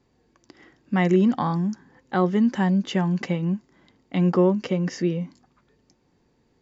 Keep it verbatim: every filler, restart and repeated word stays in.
Mylene Ong Alvin Tan Cheong Kheng and Goh Keng Swee